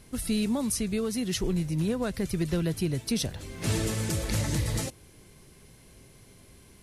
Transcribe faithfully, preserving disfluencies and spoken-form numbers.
في منصب وزير شؤون الدينية وكاتب الدولة للتجارة.